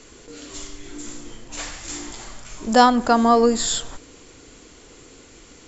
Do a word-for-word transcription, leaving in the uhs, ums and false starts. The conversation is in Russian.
данка малыш